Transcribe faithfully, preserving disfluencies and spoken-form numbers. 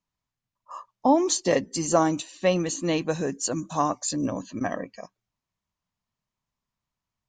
Olmsted designed famous neighborhoods and parks in North America.